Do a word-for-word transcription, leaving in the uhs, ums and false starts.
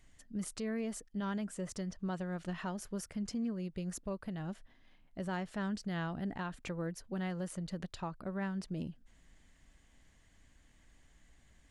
mysterious, non-existent mother of the house was continually being spoken of, as I found now and afterwards when I listened to the talk around me.